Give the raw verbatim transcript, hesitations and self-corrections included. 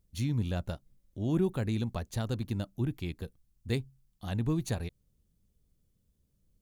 രുചിയുമില്ലാത്ത, ഓരോ കടിയിലും പശ്ചാത്തപിക്കുന്ന ഒരു കേക്ക് ദേ അനുഭവിച്ചറിയാം.